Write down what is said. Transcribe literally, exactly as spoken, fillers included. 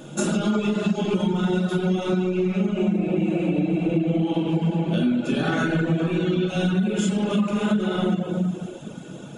أم جعلوا لله شركاء